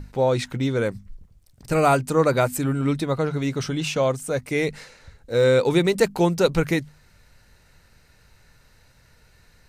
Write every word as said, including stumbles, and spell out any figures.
puoi scrivere. Tra l'altro, ragazzi, l'ultima cosa che vi dico sugli shorts è che eh, ovviamente conta, perché